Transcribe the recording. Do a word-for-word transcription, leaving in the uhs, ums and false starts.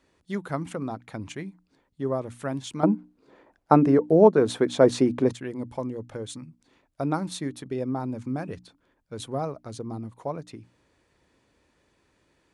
You come from that country. You are a Frenchman, and the orders which I see glittering upon your person announce you to be a man of merit as well as a man of quality.